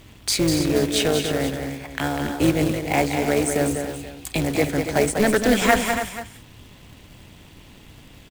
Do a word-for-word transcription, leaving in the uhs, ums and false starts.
to your children, um, even as you raise them in a different place. And number three, have